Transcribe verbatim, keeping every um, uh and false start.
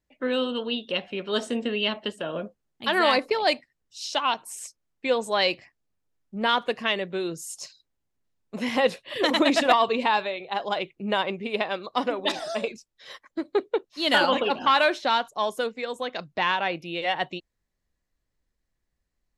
through the week if you've listened to the episode. Exactly. I don't know. I feel like shots feels like not the kind of boost that we should all be having at like nine p.m. on a weeknight. You know, like Apatow shots also feels like a bad idea at the